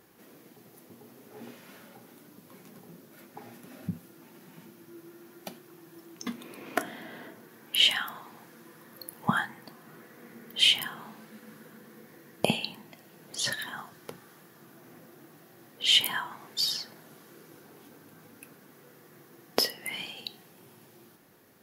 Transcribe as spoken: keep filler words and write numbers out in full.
Shell one, shell één, schelp, shells twee,